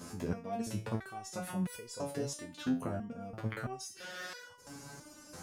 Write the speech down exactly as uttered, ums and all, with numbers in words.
Wir beide sind Podcaster vom Face of Death, dem True Crime äh, Podcast.